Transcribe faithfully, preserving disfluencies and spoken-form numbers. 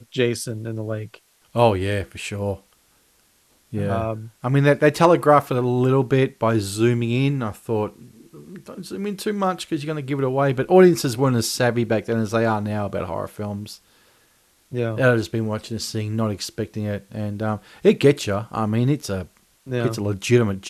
Jason in the lake. Oh yeah, for sure. Yeah, um, I mean they they telegraph it a little bit by zooming in. I thought, don't zoom in too much because you're going to give it away. But audiences weren't as savvy back then as they are now about horror films. Yeah, I've just been watching this thing, not expecting it, and um, it gets you. I mean, it's a yeah. it's a legitimate